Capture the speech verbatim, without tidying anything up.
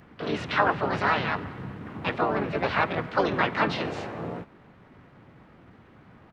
But as powerful as I am, I've fallen into the habit of pulling my punches.